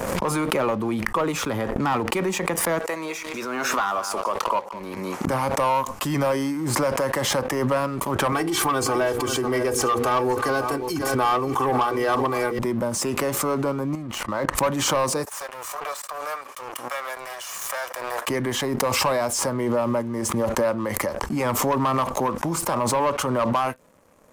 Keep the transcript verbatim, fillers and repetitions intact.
az ők eladóikkal is lehet náluk kérdéseket feltenni, és bizonyos válaszokat kapni. De hát a kínai üzletek esetében, hogyha meg is van ez a lehetőség még egyszer a Távol-Keleten, itt nálunk, Romániában, Erdélyben, Székelyföldön nincs meg. Vagyis az egyszerű fogyasztó nem tud bemenni és feltenni a kérdéseit, a saját szemével megnézni a terméket. Ilyen formán akkor pusztán az alacsonyabb ár